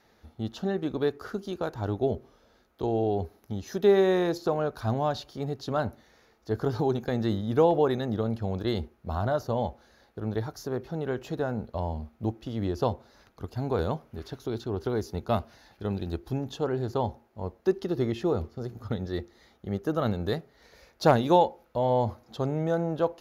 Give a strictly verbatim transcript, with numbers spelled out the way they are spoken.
이 천일 비급의 크기가 다르고 또 이 휴대성을 강화시키긴 했지만 이제 그러다 보니까 이제 잃어버리는 이런 경우들이 많아서 여러분들이 학습의 편의를 최대한 어, 높이기 위해서 그렇게 한 거예요. 네, 책 속에 책으로 들어가 있으니까 여러분들이 이제 분철을 해서 어, 뜯기도 되게 쉬워요. 선생님 거는 이제 이미 뜯어놨는데, 자 이거 어, 전면적